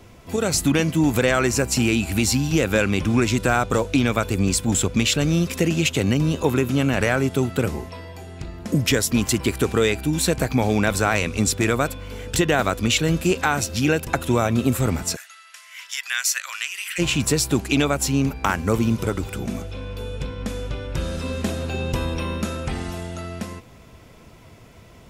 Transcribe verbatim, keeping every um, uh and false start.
Pora studentů v realizaci jejich vizí je velmi důležitá pro inovativní způsob myšlení, který ještě není ovlivněn realitou trhu. Účastníci těchto projektů se tak mohou navzájem inspirovat, předávat myšlenky a sdílet aktuální informace. Jedná se o nejrychlejší cestu k inovacím a novým produktům.